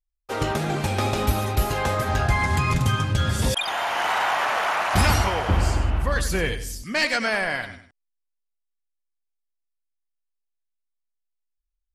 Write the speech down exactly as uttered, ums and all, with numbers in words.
Knuckles versus Mega Man.